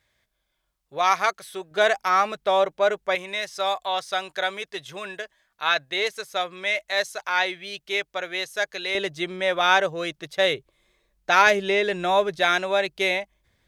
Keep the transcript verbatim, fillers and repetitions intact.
वाहक सुग्गर आमतौर पर पहिनेसँ असंक्रमित झुंड आ देशसभमे एसआइवी के प्रवेशक लेल जिम्मेवार होइत छै, ताहिलेल नव जानवरकेँ